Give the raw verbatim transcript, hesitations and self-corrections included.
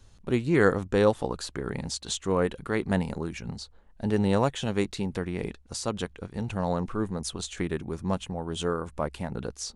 But a year of baleful experience destroyed a great many illusions, and in the election of eighteen thirty-eight the subject of internal improvements was treated with much more reserve by candidates.